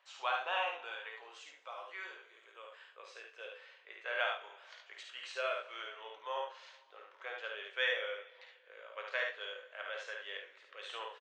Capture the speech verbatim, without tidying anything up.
soi-même elle est conçue par Dieu dans, dans cet euh, état-là. Bon, j'explique ça un peu longuement dans le bouquin que j'avais fait, euh, euh, Retraite euh, à Massabielle, l'expression